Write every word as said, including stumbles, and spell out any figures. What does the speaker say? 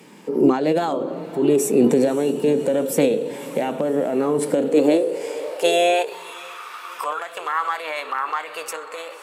Malegaon police इंतजामिया के तरफ से यहाँ पर अनाउंस करते हैं कि कोरोना की महामारी है, महामारी के चलते